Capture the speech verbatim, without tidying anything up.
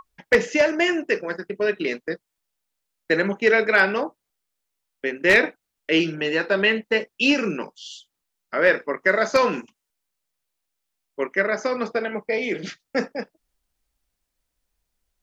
Especialmente con este tipo de clientes, tenemos que ir al grano, vender e inmediatamente irnos. A ver, ¿por qué razón? ¿Por qué razón nos tenemos que ir?